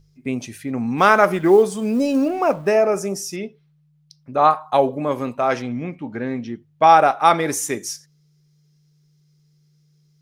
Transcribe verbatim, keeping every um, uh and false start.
pente fino maravilhoso, nenhuma delas em si dá alguma vantagem muito grande para a Mercedes.